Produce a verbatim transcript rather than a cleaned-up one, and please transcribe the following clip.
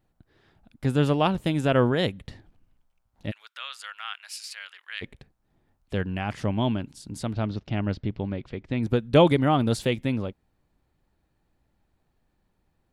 Because there's a lot of things that are rigged. And with those, they're not necessarily rigged. They're natural moments. And sometimes with cameras, people make fake things. But don't get me wrong, those fake things, like,